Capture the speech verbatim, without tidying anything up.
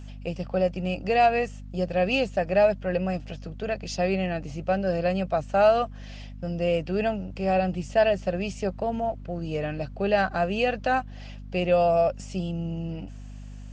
Esta escuela tiene graves y atraviesa graves problemas de infraestructura que ya vienen anticipando desde el año pasado, donde tuvieron que garantizar el servicio como pudieron. La escuela abierta, pero sin